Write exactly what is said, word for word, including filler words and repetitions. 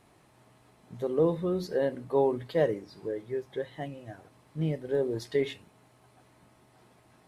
The loafers and gold caddies were used to hanging out near the railway station.